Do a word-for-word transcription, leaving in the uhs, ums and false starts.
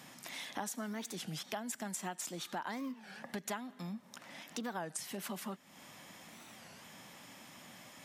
Erstmal möchte ich mich ganz, ganz herzlich bei allen bedanken, die bereits für Verfolgung